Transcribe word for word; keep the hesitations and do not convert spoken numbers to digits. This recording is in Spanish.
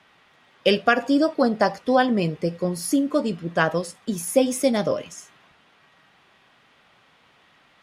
El partido cuenta actualmente con cinco diputados y seis senadores.